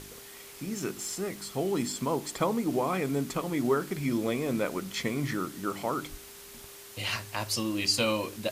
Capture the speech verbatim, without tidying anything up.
He's at six. Holy smokes. Tell me why, and then tell me where could he land that would change your, your heart. Yeah, absolutely. So the